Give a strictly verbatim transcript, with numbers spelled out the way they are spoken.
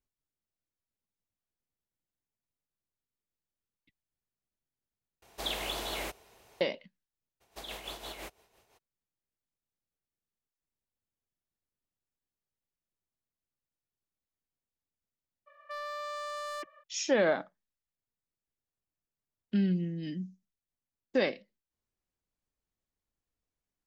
对，是，嗯，对，